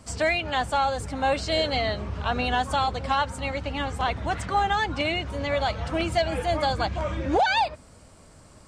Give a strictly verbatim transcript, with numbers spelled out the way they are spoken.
Street and I saw this commotion, and I mean I saw the cops and everything, and I was like, what's going on, dudes? And they were like, twenty-seven cents. I was like, what?